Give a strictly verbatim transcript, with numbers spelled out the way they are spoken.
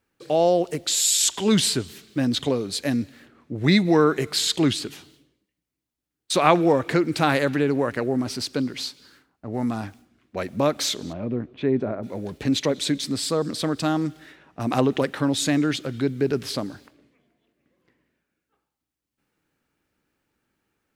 all exclusive men's clothes, and we were exclusive. So I wore a coat and tie every day to work. I wore my suspenders. I wore my white bucks or my other shades. I, I wore pinstripe suits in the summer, summertime. Um, I looked like Colonel Sanders a good bit of the summer.